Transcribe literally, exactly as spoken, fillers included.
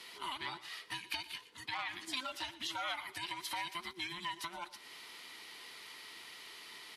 Kijk, daar, zie je dat? Bezwaren tegen het feit dat het nu lente wordt.